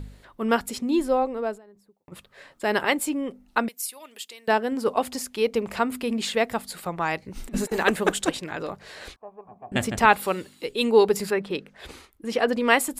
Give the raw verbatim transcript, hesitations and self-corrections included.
und macht sich nie Sorgen über seine Zukunft. Seine einzigen Ambitionen bestehen darin, so oft es geht, den Kampf gegen die Schwerkraft zu vermeiden. Das ist in Anführungsstrichen also. Ein Zitat von Ingo bzw. Kek. Sich also die meiste